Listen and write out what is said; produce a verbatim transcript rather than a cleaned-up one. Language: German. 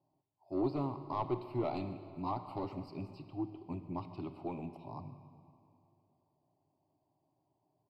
Rosa arbeitet für ein Marktforschungsinstitut und macht Telefonumfragen.